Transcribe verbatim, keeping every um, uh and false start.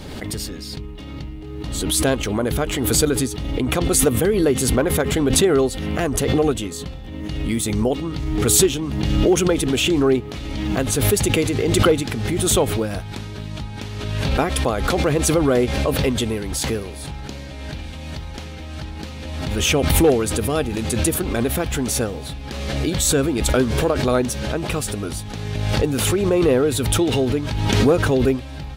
practices. Substantial manufacturing facilities encompass the very latest manufacturing materials and technologies, using modern, precision, automated machinery and sophisticated integrated computer software, backed by a comprehensive array of engineering skills. The shop floor is divided into different manufacturing cells, each serving its own product lines and customers, in the three main areas of tool holding, work holding